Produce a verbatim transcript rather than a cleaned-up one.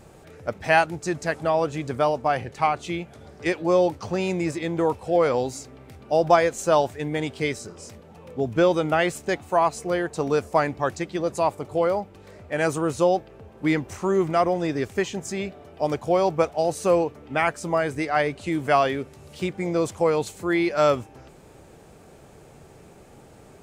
a patented technology developed by Hitachi. It will clean these indoor coils all by itself in many cases. We'll build a nice thick frost layer to lift fine particulates off the coil, and as a result, we improve not only the efficiency on the coil, but also maximize the I A Q value, keeping those coils free of